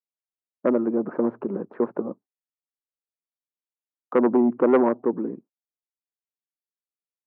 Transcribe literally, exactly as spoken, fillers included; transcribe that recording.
انا اللي جايب خمس كيلات. شفت بقى؟ كانوا بيتكلموا على التوب لين.